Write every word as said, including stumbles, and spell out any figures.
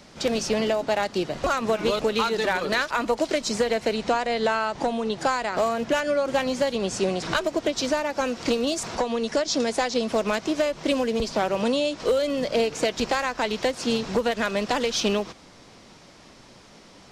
misiunile operative. Am vorbit cu Liviu Dragnea, am făcut precizări referitoare la comunicarea în planul organizării misiunii. Am făcut precizarea că am trimis comunicări și mesaje informative primului ministru al României în exercitarea calității guvernamentale și nu